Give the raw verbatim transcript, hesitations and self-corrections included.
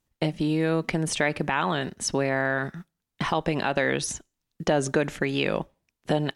if you can strike a balance where helping others does good for you, then